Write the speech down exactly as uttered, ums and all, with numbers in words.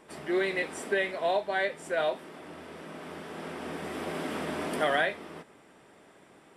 It's doing its thing all by itself. All right.